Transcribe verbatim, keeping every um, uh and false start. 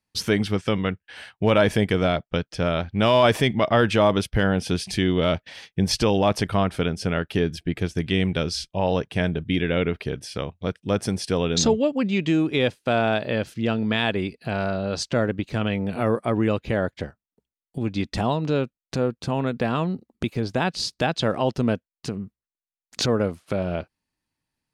things with them and what I think of that. But uh, no, I think my, our job as parents is to uh, instill lots of confidence in our kids, because the game does all it can to beat it out of kids. So let, let's instill it in so them. So what would you do if uh, if young Maddie uh, started becoming a, a real character? Would you tell him to, to tone it down? Because that's that's our ultimate um, sort of uh,